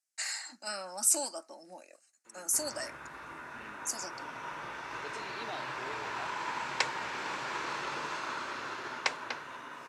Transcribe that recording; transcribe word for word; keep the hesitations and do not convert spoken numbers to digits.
うん、そうだと思うよ。うん、そうだよ。そうだと思う。別に今